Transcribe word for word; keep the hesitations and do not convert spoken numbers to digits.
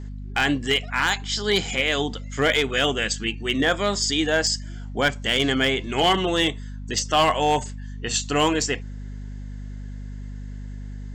and they actually held pretty well this week. We never see this with Dynamite. Normally they start off as strong as they